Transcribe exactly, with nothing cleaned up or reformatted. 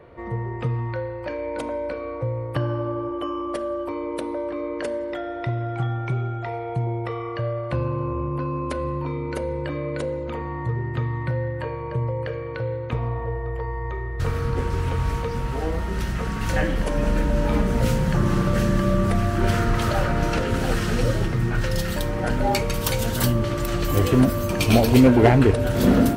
Mau punya berganda.